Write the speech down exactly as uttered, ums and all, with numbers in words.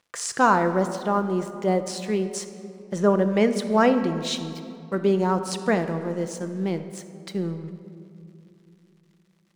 Sky rested on these dead streets as though an immense winding sheet were being outspread over this immense tomb.